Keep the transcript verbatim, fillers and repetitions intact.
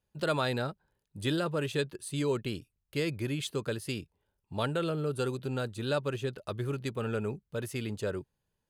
అనంతరం ఆయన జిల్లా పరిషత్ సి.ఓ.టి కె.గిరీష్ తో కలిసి మండలంలో జరుగుతున్న జిల్లా పరిషత్ అభివృద్ధి పనులను పరిశీలించారు.